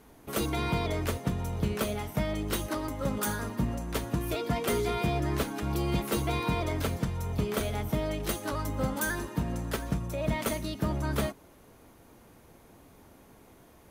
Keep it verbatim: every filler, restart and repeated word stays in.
Si belle, tu es la seule qui compte pour moi. C'est toi que j'aime, tu es si belle, tu es la seule qui compte pour moi. C'est la seule qui comprend ce